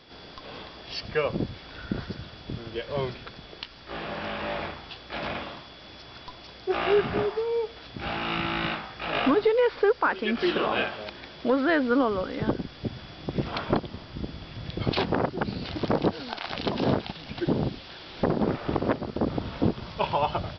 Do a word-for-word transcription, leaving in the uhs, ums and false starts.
Just go. And get owned.我觉得你手把进去了，我是日落落的呀。